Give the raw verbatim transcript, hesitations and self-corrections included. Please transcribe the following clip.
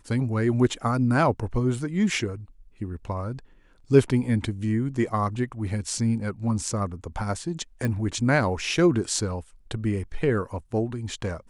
same way in which I now propose that you should," he replied, lifting into view the object we had seen at one side of the passage, and which now showed itself to be a pair of folding steps.